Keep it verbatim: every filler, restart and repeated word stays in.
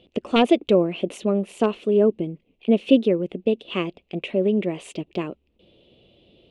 The closet door had swung softly open, and a figure with a big hat and trailing dress stepped out.